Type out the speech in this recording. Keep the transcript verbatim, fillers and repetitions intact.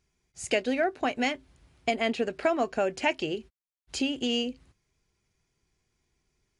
Schedule your appointment and enter the promo code TECHIE, T E